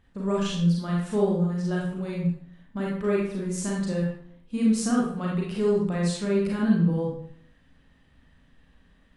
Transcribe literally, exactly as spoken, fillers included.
The Russians might fall on his left wing, might break through his center. He himself might be killed by a stray cannonball.